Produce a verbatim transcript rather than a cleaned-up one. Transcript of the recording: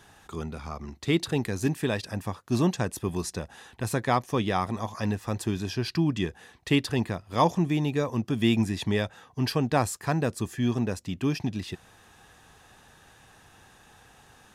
Gründe haben. Teetrinker sind vielleicht einfach gesundheitsbewusster. Das ergab vor Jahren auch eine französische Studie. Teetrinker rauchen weniger und bewegen sich mehr. Und schon das kann dazu führen, dass die durchschnittliche